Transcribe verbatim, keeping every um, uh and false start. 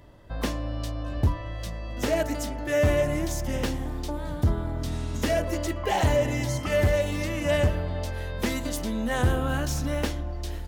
Где ты теперь и с кем? Где ты теперь и с кем? Видишь меня во сне?